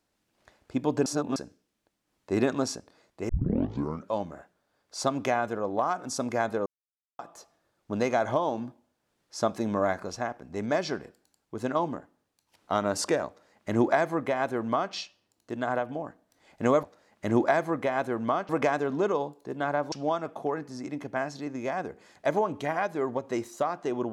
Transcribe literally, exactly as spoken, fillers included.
People didn't listen. They didn't listen. They didn't Omer. Some gathered a lot and some gathered a lot. When they got home, something miraculous happened. They measured it with an Omer on a scale. And whoever gathered much did not have more. And whoever and whoever gathered much, whoever gathered little, did not have one according to his eating capacity they gathered. Everyone gathered what they thought they would